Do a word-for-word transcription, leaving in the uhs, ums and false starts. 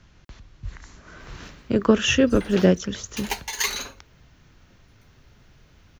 егор шип о предательстве